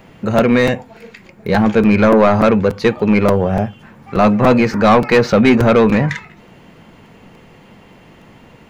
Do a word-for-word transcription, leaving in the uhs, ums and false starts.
घर में यहाँ पे मिला हुआ है, हर बच्चे को मिला हुआ है। लगभग इस गांव के सभी घरों में